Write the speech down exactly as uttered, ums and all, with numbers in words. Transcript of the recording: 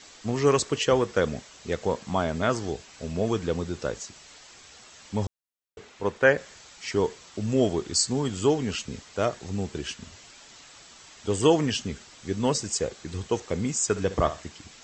Ми вже розпочали тему, яка має назву «Умови для медитації». Ми говорили про те, що умови існують зовнішні та внутрішні. До зовнішніх відноситься підготовка місця для практики,